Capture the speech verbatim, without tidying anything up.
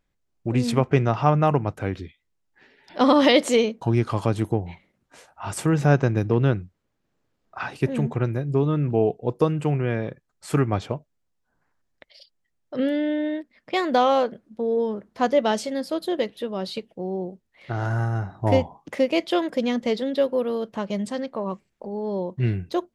우리 집 음. 앞에 있는 하나로마트 알지? 어, 알지. 거기 가가지고 아, 술을 사야 되는데 너는 아, 이게 좀 음. 그렇네. 너는 뭐 어떤 종류의 술을 마셔? 음, 그냥 나, 뭐, 다들 마시는 소주, 맥주 마시고, 아, 그, 어, 그게 좀 그냥 대중적으로 다 괜찮을 것 같고, 음.